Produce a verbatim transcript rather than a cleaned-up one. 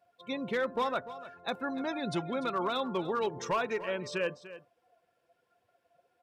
skincare product after millions of women around the world tried it and said,